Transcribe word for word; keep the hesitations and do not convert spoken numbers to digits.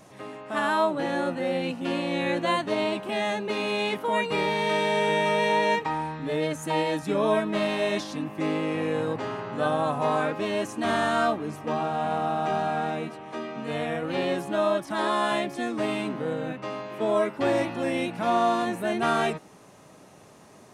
How will they hear that they can be forgiven? This is your mission field. The harvest now is white. There is no time to linger, for quickly comes the night.